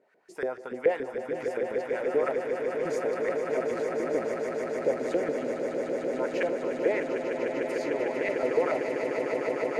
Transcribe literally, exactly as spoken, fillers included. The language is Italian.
Questo è alto livello, quindi allora questo ha bisogno di un certo livello di percezione, allora